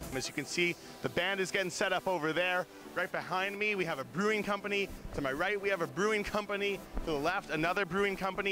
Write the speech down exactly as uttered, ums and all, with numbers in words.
As you can see, the band is getting set up over there. Right behind me, we have a brewing company. To my right, we have a brewing company. To the left, another brewing company.